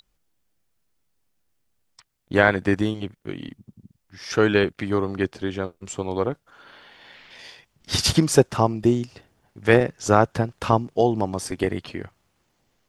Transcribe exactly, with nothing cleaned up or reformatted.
Yani dediğin gibi şöyle bir yorum getireceğim son olarak. Hiç kimse tam değil ve zaten tam olmaması gerekiyor.